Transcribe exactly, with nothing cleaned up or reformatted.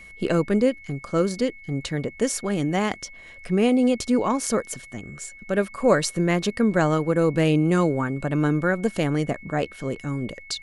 He opened it and closed it and turned it this way and that, commanding it to do all sorts of things. But of course the magic umbrella would obey no one but a member of the family that rightfully owned it.